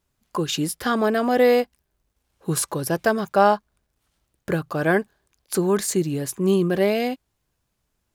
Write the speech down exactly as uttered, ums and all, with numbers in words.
कशींच थांबना मरे. हुस्को जाता म्हाका. प्रकरण चड सिरियस न्ही मरे?